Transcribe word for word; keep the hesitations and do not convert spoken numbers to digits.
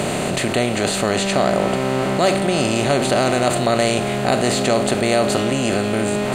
too dangerous for his child. Like me, he hopes to earn enough money at this job to be able to leave and move